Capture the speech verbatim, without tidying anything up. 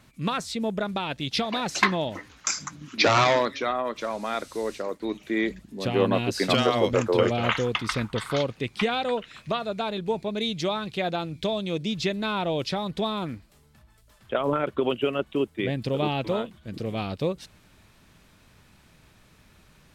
Massimo Brambati. Ciao Massimo. Ciao, ciao, ciao Marco, ciao a tutti. Buongiorno ciao, a tutti i nostri ascoltatori. Ben trovato, ti sento forte e chiaro. Vado a dare il buon pomeriggio anche ad Antonio Di Gennaro. Ciao Antoine. Ciao Marco, buongiorno a tutti. Ben trovato, ben trovato.